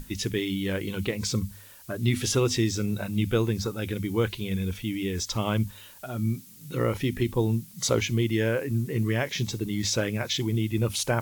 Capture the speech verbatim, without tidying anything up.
to be, uh, you know, getting some uh, new facilities and, and new buildings that they're going to be working in in a few years' time. Um, there are a few people on social media in, in reaction to the news saying, actually, we need enough staff